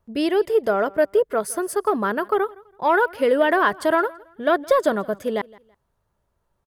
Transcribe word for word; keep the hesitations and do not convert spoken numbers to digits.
ବିରୋଧୀ ଦଳ ପ୍ରତି ପ୍ରଶଂସକମାନଙ୍କର ଅଣଖେଳୁଆଡ଼ ଆଚରଣ ଲଜ୍ଜାଜନକ ଥିଲା